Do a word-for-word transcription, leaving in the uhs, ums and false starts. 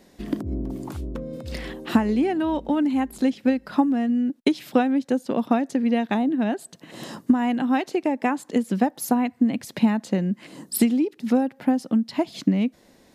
Hallihallo und herzlich willkommen. Ich freue mich, dass du auch heute wieder reinhörst. Mein heutiger Gast ist Webseitenexpertin. Sie liebt WordPress und Technik